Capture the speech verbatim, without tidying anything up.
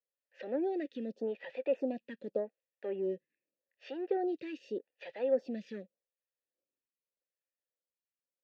そのような気持ちにさせてしまったことという心情に対し謝罪をしましょう。